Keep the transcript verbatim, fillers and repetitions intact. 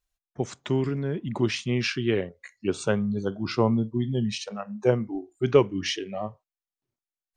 Powtórny i głośniejszy jęk, wiosennie zagłuszony bujnymi ścianami dębu, wydobył się na